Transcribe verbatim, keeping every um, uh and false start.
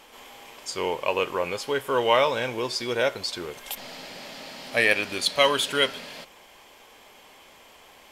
So I'll let it run this way for a while and we'll see what happens to it. I added this power strip.